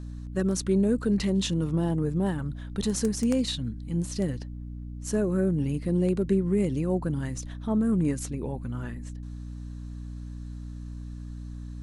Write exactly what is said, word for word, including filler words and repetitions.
There must be no contention of man with man, but association instead. So only can labor be really organized, harmoniously organized.